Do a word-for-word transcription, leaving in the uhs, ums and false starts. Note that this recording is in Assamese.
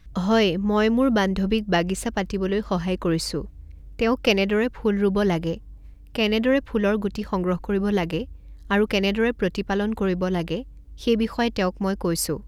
হয়, মই মোৰ বান্ধৱীক বাগিচা পাতিবলৈ সহায় কৰিছোঁ। তেওঁক কেনেদৰে ফুল ৰুব লাগে, কেনেদৰে ফুলৰ গুটি সংগ্ৰহ কৰিব লাগে আৰু কেনেদৰে প্ৰতিপালন কৰিব লাগে সেই বিষয়ে তেওঁক মই কৈছোঁ।